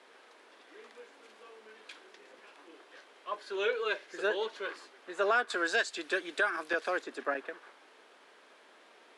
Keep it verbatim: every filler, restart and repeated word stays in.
Absolutely, it's a fortress. He's allowed to resist, you don't, you don't have the authority to break him.